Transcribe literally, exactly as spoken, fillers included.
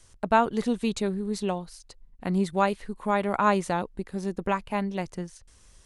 about little Vito who was lost, and his wife who cried her eyes out because of the Black Hand letters.